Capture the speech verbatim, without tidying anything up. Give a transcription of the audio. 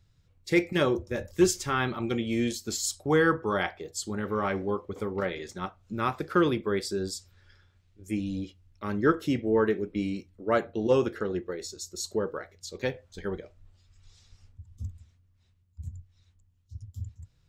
Take note that this time I'm going to use the square brackets whenever I work with arrays, not, not the curly braces. The, on your keyboard, it would be right below the curly braces, the square brackets. Okay, so here we go.